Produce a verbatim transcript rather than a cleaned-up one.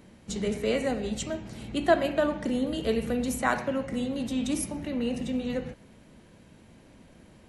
de defesa à vítima e também pelo crime, ele foi indiciado pelo crime de descumprimento de medida